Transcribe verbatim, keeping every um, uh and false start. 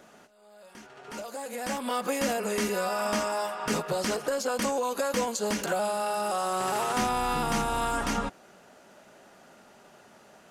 Lo que quieras más pídelo y ya. Yo pa' hacerte se tuvo que concentrar.